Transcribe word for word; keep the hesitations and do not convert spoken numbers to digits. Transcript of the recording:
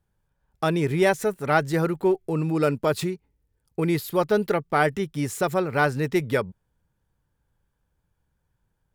अनि रियासत राज्यहरूको उन्मूलनपछि उनी स्वतन्त्र पार्टीकी सफल राजनीतिज्ञ।